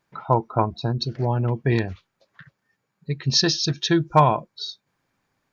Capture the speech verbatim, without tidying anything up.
alcohol content of wine or beer. It consists of two parts.